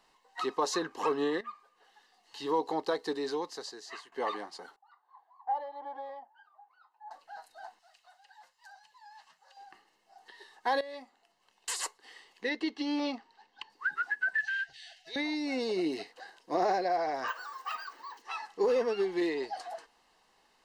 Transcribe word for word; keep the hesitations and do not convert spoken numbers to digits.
qui est passé le premier, qui va au contact des autres, ça c'est super bien ça. Allez les bébés! Allez! Les titis! Oui! Voilà! Oui mon bébé!